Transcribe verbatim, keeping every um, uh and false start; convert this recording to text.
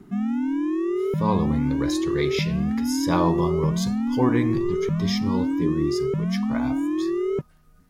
Following the Restoration, Casaubon wrote supporting the traditional theories of witchcraft.